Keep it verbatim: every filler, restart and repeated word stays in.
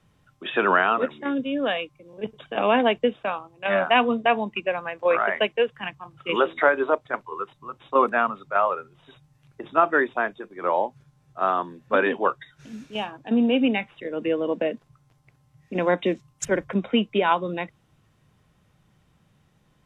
we sit around. Which and song we, do you like? And which, oh, I like this song. No, yeah. that won't that won't be good on my voice. Right. It's like those kind of conversations. Let's try this up tempo. Let's let's slow it down as a ballad. It's just it's not very scientific at all, um, but it works. Yeah, I mean, maybe next year it'll be a little bit. You know, we have to sort of complete the album next.